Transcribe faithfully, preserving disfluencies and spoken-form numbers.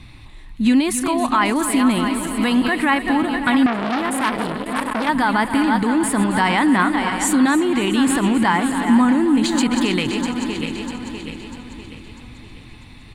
UNESCO I ओ सीने वेंकटरायपूर आणि साही या गावातील दोन समुदायांना सुनामी रेडी समुदाय म्हणून निश्चित केले.